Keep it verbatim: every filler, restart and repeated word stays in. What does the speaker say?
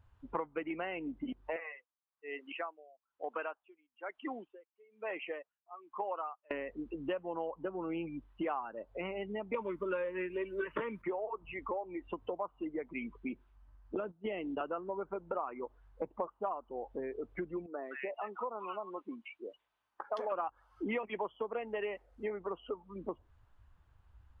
provvedimenti e eh, diciamo operazioni già chiuse che invece ancora eh, devono, devono iniziare, e ne abbiamo l'esempio oggi con il sottopasso di Via Crispi. L'azienda dal nove febbraio è passato eh, più di un mese, ancora non ha notizie. Allora io mi posso prendere, io mi posso, mi posso